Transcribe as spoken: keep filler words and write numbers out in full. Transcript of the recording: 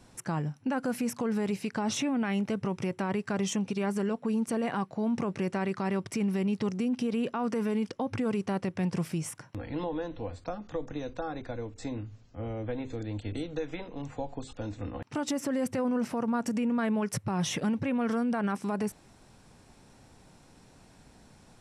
fiscală. Dacă fiscul verifica și înainte, proprietarii care își închiriază locuințele, acum proprietarii care obțin venituri din chirii au devenit o prioritate pentru fisc. În momentul ăsta, proprietarii care obțin venituri din chirii devin un focus pentru noi. Procesul este unul format din mai mulți pași. În primul rând, ANAF va des